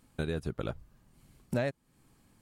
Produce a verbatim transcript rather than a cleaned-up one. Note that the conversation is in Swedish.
Är det typ eller? Nej.